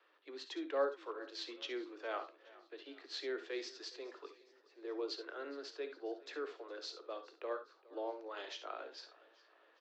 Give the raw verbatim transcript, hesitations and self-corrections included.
It was too dark for her to see Jude without, but he could see her face distinctly, and there was an unmistakable tearfulness about the dark, long-lashed eyes.